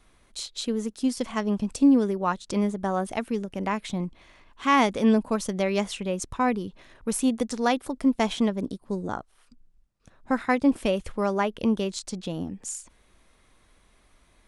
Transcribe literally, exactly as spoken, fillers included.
She was accused of having continually watched in Isabella's every look and action, had, in the course of their yesterday's party, received the delightful confession of an equal love. Her heart and faith were alike engaged to James.